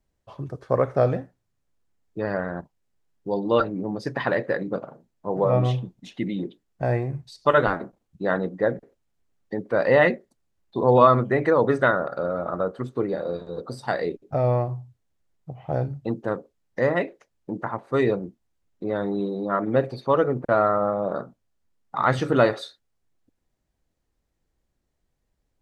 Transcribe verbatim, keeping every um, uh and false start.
انت اتفرجت عليه؟ يا والله هم ست حلقات تقريبا، هو مش اه. مش كبير. ايوه. بس اتفرج عليه يعني بجد. انت قاعد، هو مبدئيا كده هو بيزد على آه، على ترو ستوري، قصه حقيقيه. اه. طب حلو. انت قاعد، انت حرفيا يعني عمال تتفرج، انت عايز تشوف اللي هيحصل.